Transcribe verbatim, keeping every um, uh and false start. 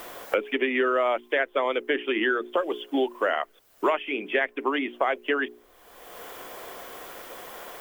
Let's give you your uh, stats on officially here. Let's start with Schoolcraft. Rushing, Jack DeVries, five carries.